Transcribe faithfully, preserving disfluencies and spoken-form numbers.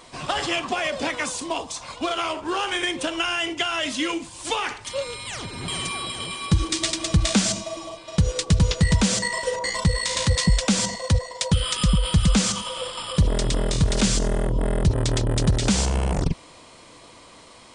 I can't buy a pack of smokes without running into nine guys, you fuck!